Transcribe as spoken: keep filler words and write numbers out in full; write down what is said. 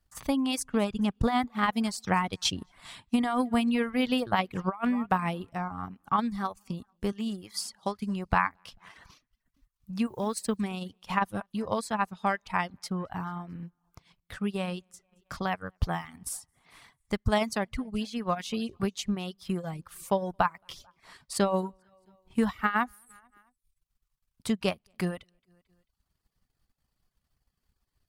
thing is creating a plan, having a strategy. You know, when you're really like run by um, unhealthy beliefs holding you back, you also make have a, you also have a hard time to um, create clever plans. The plans are too wishy-washy, which make you like fall back. So you have to get good